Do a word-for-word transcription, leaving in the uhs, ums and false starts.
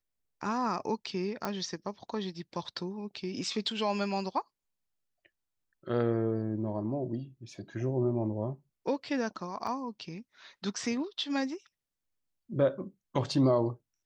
Ah, ok. Ah, je sais pas pourquoi j'ai dit Porto. Ok. Il se fait toujours au même endroit? Euh, normalement, oui, et c'est toujours au même endroit. Ok, d'accord. Ah, ok. Donc c'est où, tu m'as dit? Ben, Portimao.